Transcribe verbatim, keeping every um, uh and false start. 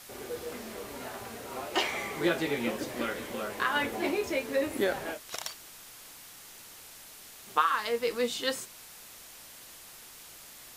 We gotta take it again. It's blurry. It's blurry. Alex, can you take this? Yeah. Five. It was just